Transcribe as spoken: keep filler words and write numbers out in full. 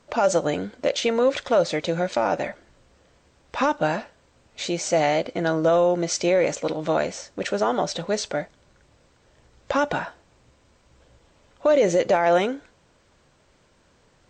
puzzling, that she moved closer to her father. "Papa," she said in a low, mysterious little voice, which was almost a whisper. "Papa." "What is it, darling?"